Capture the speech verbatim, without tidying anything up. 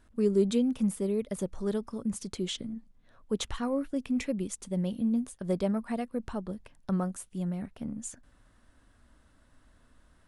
Religion considered as a political institution, which powerfully contributes to the maintenance of the democratic republic amongst the Americans.